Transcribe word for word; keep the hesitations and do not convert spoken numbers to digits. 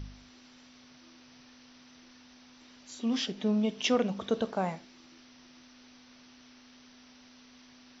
Слушай, ты у меня черно кто такая?